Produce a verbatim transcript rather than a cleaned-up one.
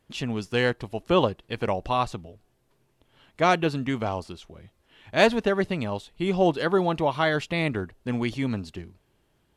was there to fulfill it, if at all possible. God doesn't do vows this way. As with everything else, He holds everyone to a higher standard than we humans do.